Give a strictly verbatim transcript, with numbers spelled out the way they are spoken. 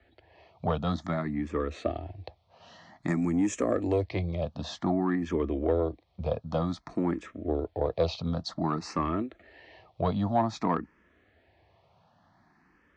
where those values are assigned. And when you start looking at the stories or the work that those points were or estimates were assigned, what you want to start